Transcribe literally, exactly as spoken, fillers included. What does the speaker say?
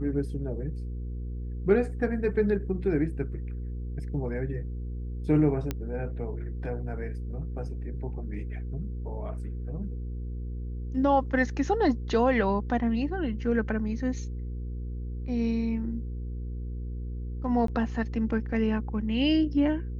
vives una vez. Bueno, es que también depende del punto de vista, porque es como de, oye, solo vas a tener a tu abuelita una vez, ¿no? Pasa tiempo con ella, ¿no? O así, ¿no? No, pero es que eso no es YOLO. Para mí eso no es YOLO. Para mí eso es eh, como pasar tiempo de calidad con ella.